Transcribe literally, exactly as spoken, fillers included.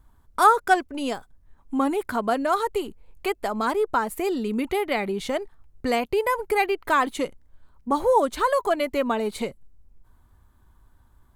અકલ્પનીય! મને ખબર નહોતી કે તમારી પાસે limited addition platinum credit card છે. બહુ ઓછા લોકોને તે મળે છે.